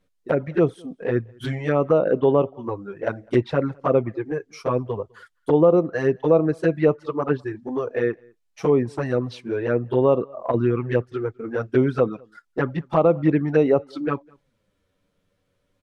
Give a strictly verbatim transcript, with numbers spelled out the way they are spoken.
Ya biliyorsun e, dünyada e, dolar kullanılıyor. Yani geçerli para birimi şu an dolar. Doların e, dolar mesela bir yatırım aracı değil. Bunu e, çoğu insan yanlış biliyor. Yani dolar alıyorum, yatırım yapıyorum. Yani döviz alıyorum. Yani bir para birimine yatırım yap.